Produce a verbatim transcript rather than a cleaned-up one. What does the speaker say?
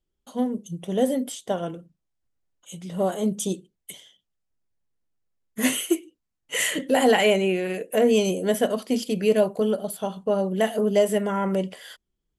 هم انتوا لازم تشتغلوا، اللي هو انتي. لا لا يعني، يعني مثلا اختي الكبيره وكل اصحابها، ولا ولازم اعمل